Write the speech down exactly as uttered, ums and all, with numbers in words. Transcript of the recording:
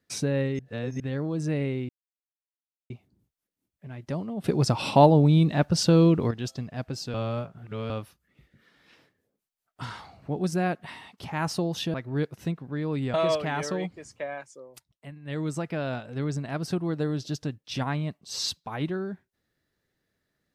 say that there was a, and I don't know if it was a Halloween episode or just an episode of, what was that castle show? Like, re- think Real Eureka's oh, Castle. Eureka's Castle. And there was like a, there was an episode where there was just a giant spider